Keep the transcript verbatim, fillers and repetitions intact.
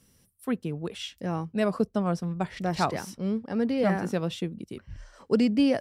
freaking wish. Ja. När jag var sjutton var det som värst, värst kaos. Ja. Mm. Ja, men det är... Fram tills jag var tjugo typ. Och det är det,